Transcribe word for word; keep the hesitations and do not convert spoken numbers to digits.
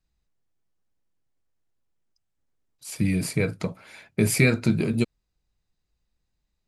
Sí, es cierto. Es cierto. Yo, yo